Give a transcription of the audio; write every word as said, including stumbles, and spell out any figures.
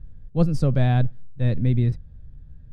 wasn't so bad that maybe